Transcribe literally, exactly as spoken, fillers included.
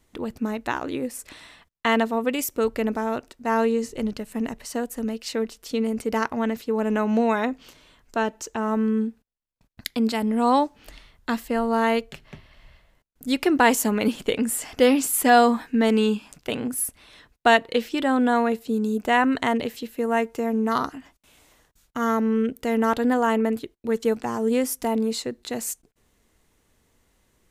with my values. And I've already spoken about values in a different episode, so make sure to tune into that one if you want to know more. But um, in general, I feel like you can buy so many things. There's so many things. But if you don't know if you need them, and if you feel like they're not, um, they're not in alignment with your values, then you should just